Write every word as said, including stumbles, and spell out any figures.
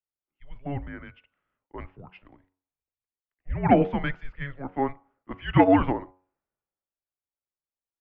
He was load managed, unfortunately. You know what also makes these games more fun? A few dollars on them.